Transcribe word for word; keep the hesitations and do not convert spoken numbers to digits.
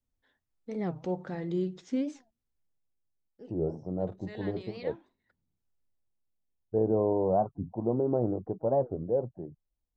El apocalipsis. Sí, algún Pues de la artículo de nevera. superhéroe. Pero artículo me imagino que para defenderte.